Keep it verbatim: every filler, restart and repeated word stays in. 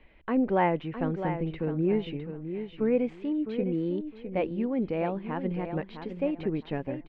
I'm glad you found glad something you to found amuse you, to amuse for it has seemed to me that you and Dale haven't had much to say to each other.